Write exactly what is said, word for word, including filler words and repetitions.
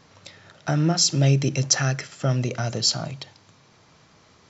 I must make the attack from the other side.